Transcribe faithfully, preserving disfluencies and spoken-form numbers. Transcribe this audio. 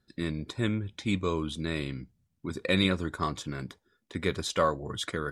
in Tim Tebow's name with any other continent to get a Star Wars character.